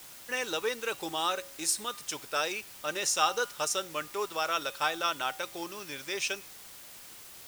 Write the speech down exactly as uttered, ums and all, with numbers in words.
લવેન્દ્ર કુમાર, ઇસ્મત ચુગતાઈ અને સાદત હસન મંટો દ્વારા લખાયેલા નાટકોનું નિર્દેશન